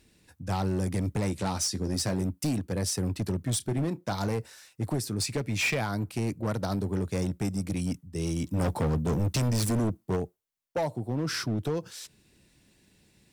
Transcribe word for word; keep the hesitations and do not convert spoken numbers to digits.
dal gameplay classico di Silent Hill per essere un titolo più sperimentale, e questo lo si capisce anche guardando quello che è il pedigree dei No Code, un team di sviluppo poco conosciuto